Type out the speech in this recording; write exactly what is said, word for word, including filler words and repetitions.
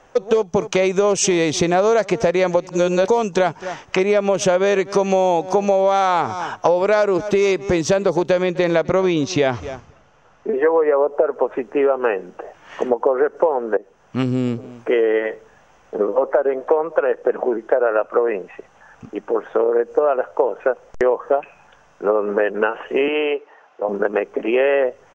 porque hay dos eh, senadoras que estarían votando en contra. Queríamos saber cómo, cómo va a obrar usted pensando justamente en la provincia. Y yo voy a votar positivamente, como corresponde, uh-huh. que votar en contra es perjudicar a la provincia. Y por sobre todas las cosas, Rioja, donde nací, donde me crié,